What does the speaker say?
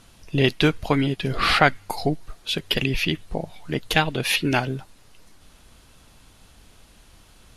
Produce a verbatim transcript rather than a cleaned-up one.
Les deux premiers de chaque groupe se qualifient pour les quarts de finale.